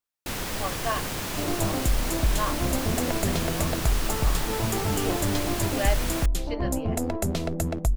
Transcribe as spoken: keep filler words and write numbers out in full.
Llenyddiaeth.